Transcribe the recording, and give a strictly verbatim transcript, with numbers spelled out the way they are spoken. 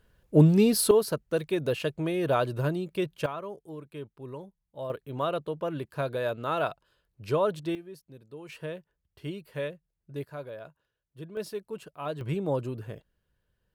उन्नीस सौ सत्तर के दशक में राजधानी के चारों ओर के पुलों और इमारतों पर लिखा गया नारा "जॉर्ज डेविस निर्दोष है, ठीक है" देखा गया, जिनमें से कुछ आज भी मौजूद हैं।